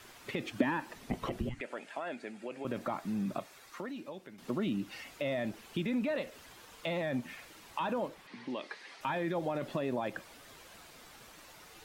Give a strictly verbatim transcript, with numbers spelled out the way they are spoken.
pitch back a couple of different times, and Wood would have gotten a pretty open three, and he didn't get it. And I don't look. I don't want to play like